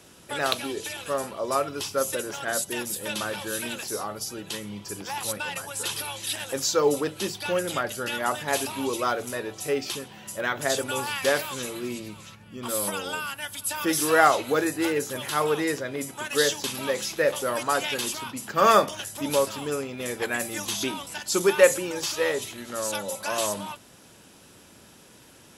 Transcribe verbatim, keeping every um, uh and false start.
Now, from a lot of the stuff that has happened in my journey to honestly bring me to this point in my journey. And so with this point in my journey, I've had to do a lot of meditation, and I've had to most definitely, you know, figure out what it is and how it is I need to progress to the next steps on my journey to become the multimillionaire that I need to be. So with that being said, you know, um,